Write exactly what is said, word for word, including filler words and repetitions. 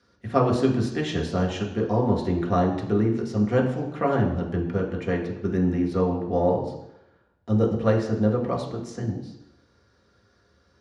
If I were superstitious, I should be almost inclined to believe that some dreadful crime had been perpetrated within these old walls, and that the place had never prospered since.